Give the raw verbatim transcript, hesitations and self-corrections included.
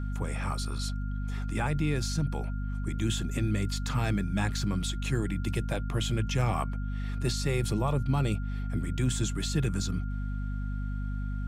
halfway houses. The idea is simple. Reduce an inmate's time in maximum security to get that person a job. This saves a lot of money and reduces recidivism.